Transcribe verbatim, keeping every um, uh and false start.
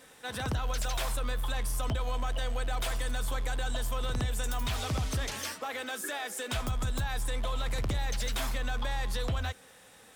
Just that was an awesome flex. I'm doing my thing without breaking the sweat. Got a list full of names and I'm all about check. Like an assassin, I'm everlasting. Go like a gadget, you can imagine when I